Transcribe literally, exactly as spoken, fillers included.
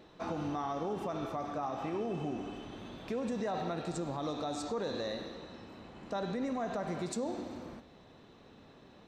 মারুফান ফাকাফিউহু, কেউ যদি আপনার কিছু ভালো কাজ করে দেয় তার বিনিময়ে তাকে কিছু